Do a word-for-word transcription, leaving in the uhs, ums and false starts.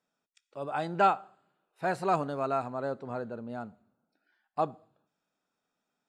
تو اب آئندہ فیصلہ ہونے والا ہے ہمارے اور تمہارے درمیان۔ اب